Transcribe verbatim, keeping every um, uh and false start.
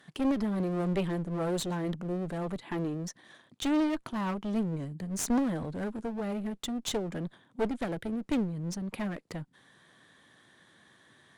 In the dining room behind the rose-lined blue velvet hangings, Julia Cloud lingered and smiled over the way her two children were developing opinions and character.